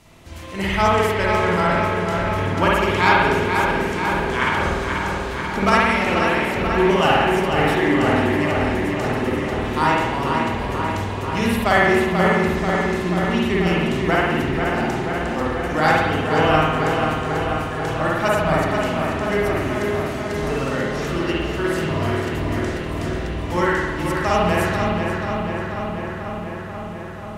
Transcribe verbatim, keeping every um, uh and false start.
And how to spend our time. What we have is combine analytics, Google Ads, make sure you like high, high, high. Use Fire, use Fire, use Fire, use Fire. Tweak your name, rapidly, or gradually roll out, roll out, roll out, or customize, customize, customize, deliver truly personalized. Or use cloud messaging.